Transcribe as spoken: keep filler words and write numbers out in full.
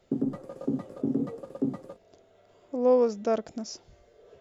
ловэс даркнесс